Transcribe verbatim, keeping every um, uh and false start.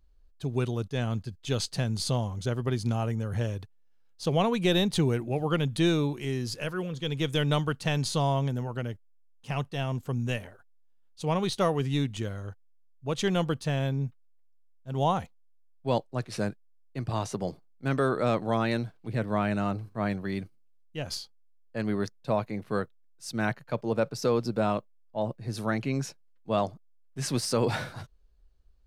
to whittle it down to just ten songs. Everybody's nodding their head. So why don't we get into it? What we're going to do is everyone's going to give their number ten song, and then we're going to count down from there. So why don't we start with you, Jer? What's your number ten and why? Well, like you said, Impossible. Remember uh, Ryan? We had Ryan on, Ryan Reed. Yes. And we were talking for smack a couple of episodes about all his rankings. Well, this was so...